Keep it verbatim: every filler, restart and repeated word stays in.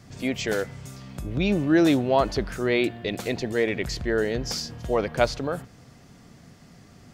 future, we really want to create an integrated experience for the customer.